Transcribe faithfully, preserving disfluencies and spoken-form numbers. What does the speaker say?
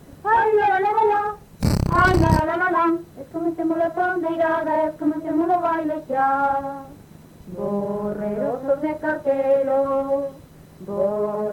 Ay, la, la, la, la. Ay, la, la, la, la. Es como se mola pandeirada, es como se mola baile ya. Borrerosos de cartelos, borrerosos.